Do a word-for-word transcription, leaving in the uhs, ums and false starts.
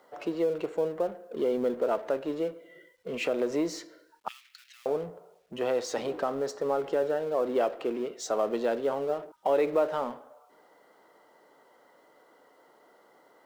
कीजिए उनके फ़ोन पर या ईमेल पर रब्ता कीजिए। इंशाअल्लाह अज़ीज़ आपका ताउन जो है सही काम में इस्तेमाल किया जाएगा और ये आपके लिए सवाब जारिया होगा। और एक बात हाँ,